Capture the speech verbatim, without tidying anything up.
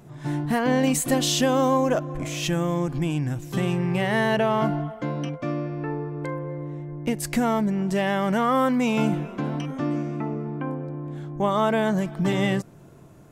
At least I showed up, you showed me nothing at all. It's coming down on me. Water like this.